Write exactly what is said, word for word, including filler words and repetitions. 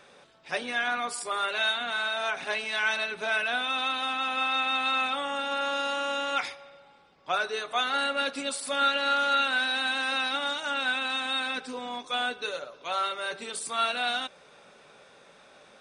حي على الصلاة حي على الفلاح قد قامت الصلاة قد قامت الصلاة.